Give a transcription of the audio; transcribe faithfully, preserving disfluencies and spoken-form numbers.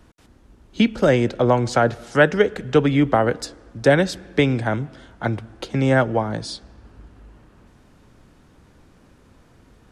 He played alongside Frederick W. Barrett, Dennis Bingham, and Kinnear Wise.